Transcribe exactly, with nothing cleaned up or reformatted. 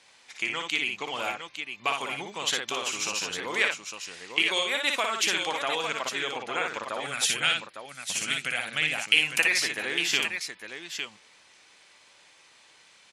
que no quiere incomodar bajo ningún concepto a sus socios de gobierno. Y como bien dijo anoche el portavoz del Partido Popular, el portavoz nacional, José Luis Pérez Almeida, en trece Televisión,